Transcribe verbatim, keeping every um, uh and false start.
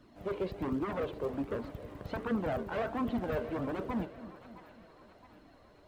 de gestión de obras públicas se pondrán a la consideración de la Comisión